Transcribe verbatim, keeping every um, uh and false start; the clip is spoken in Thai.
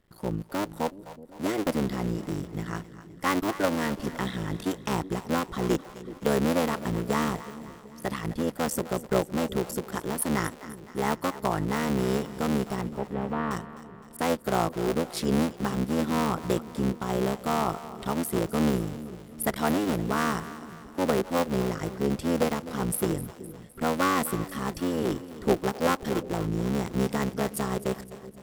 คมก็พบย่านปทุมธานีอีกนะคะการพบโรงงานผลิตอาหารที่แอบลักลอบผลิตโดยไม่ได้รับอนุญาตสถานที่ก็สกปรกไม่ถูกสุขลักษณะแล้วก็ก่อนหน้านี้ก็มีการพบแล้วว่าไส้กรอกหรือลูกชิ้นบางยี่ห้อเด็กกินไปแล้วก็ท้องเสียก็มีสะท้อนให้เห็นว่าผู้บริโภคในหลายพื้นที่ได้รับความเสี่ยงเพราะว่าสินค้าที่ถูกลักลอบผลิตเหล่านี้เนี่ยมีการกระจายไป